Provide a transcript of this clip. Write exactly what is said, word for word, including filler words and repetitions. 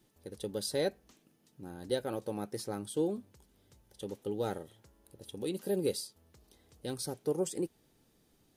Kita coba set. Nah, dia akan otomatis langsung. Kita coba keluar. Kita coba, ini keren guys. Yang satu rules ini